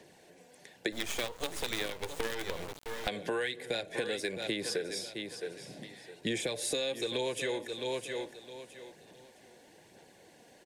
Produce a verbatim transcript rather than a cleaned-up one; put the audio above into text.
But you shall utterly overthrow them, and break their pillars in pieces. You shall serve the Lord your God.